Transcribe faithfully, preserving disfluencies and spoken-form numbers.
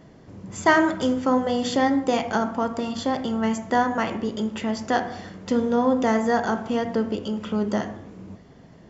some information that a potential investor might be interested to know doesn't appear to be included